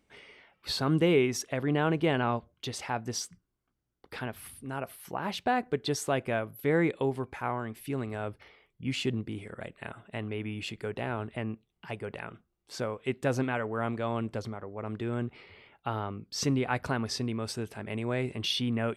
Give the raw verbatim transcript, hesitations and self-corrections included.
some days, every now and again, I'll just have this kind of, not a flashback, but just like a very overpowering feeling of, you shouldn't be here right now, and maybe you should go down, and I go down. So it doesn't matter where I'm going, it doesn't matter what I'm doing. Um, Cindy, I climb with Cindy most of the time anyway, and she know